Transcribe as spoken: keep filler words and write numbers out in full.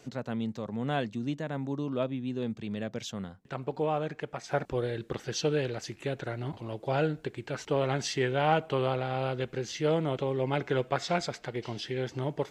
tratamiento hormonal. Judith Aramburu lo ha vivido en primera persona. Tampoco va a haber que pasar por el proceso de la psiquiatra, ¿no? Con lo cual te quitas toda la ansiedad, toda la depresión o todo lo mal que lo pasas hasta que consigues, ¿no?, por